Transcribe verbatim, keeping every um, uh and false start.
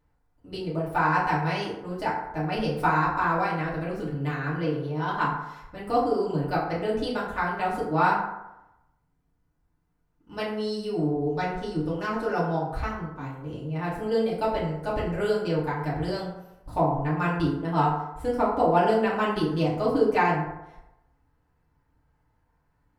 บินอยู่บนฟ้าแต่ไม่รู้จักแต่ไม่เห็นฟ้าปลาว่ายน้ำแต่ไม่รู้สึกถึงน้ำอะไรอย่างเงี้ยค่ะมันก็คือเหมือนกับเป็นเรื่องที่บางครั้งเราสึกว่ามันมีอยู่บางทีอยู่ตรงหน้าจนเรามองข้ามไปอะไรอย่างเงี้ยค่ะซึ่งเรื่องนี้ก็เป็นก็เป็นเรื่องเดียวกันกับเรื่องของน้ำมันดิบนะคะซึ่งเขาบอกว่าเรื่องน้ำมันดิบเนี่ยก็คือการ